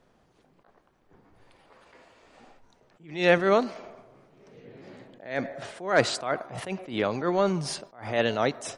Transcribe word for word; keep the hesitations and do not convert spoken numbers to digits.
Evening, everyone. Um, before I start, I think the younger ones are heading out